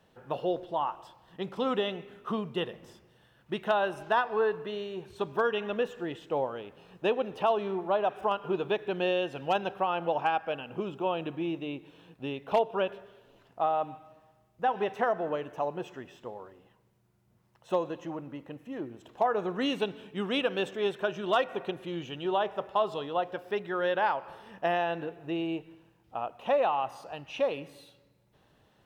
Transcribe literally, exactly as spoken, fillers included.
the whole plot, including who did it, because that would be subverting the mystery story. They wouldn't tell you right up front who the victim is and when the crime will happen and who's going to be the, the culprit. Um, that would be a terrible way to tell a mystery story, so that you wouldn't be confused. Part of the reason you read a mystery is because you like the confusion, you like the puzzle, you like to figure it out. And the uh, chaos and chase